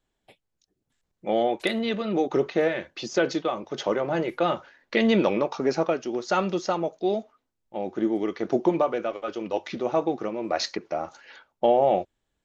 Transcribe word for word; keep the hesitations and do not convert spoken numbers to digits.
어, 깻잎은 뭐 그렇게 비싸지도 않고 저렴하니까 깻잎 넉넉하게 사가지고 쌈도 싸먹고, 어, 그리고 그렇게 볶음밥에다가 좀 넣기도 하고 그러면 맛있겠다. 어,